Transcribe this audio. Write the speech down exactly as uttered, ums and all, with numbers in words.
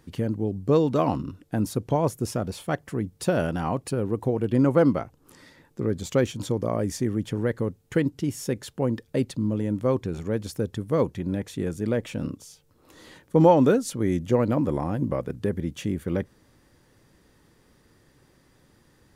weekend will build on and surpass the satisfactory turnout uh, recorded in November. The registration saw the I E C reach a record twenty-six point eight million voters registered to vote in next year's elections. For more on this, we joined on the line by the Deputy Chief Elect.